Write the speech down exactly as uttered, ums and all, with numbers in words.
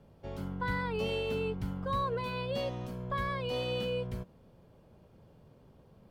ぱい米いっぱい